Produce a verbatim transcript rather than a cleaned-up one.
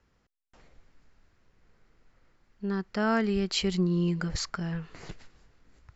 наталья черниговская